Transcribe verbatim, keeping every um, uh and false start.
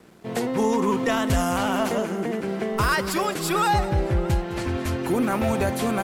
Burudana achunchwe kuna muda tuna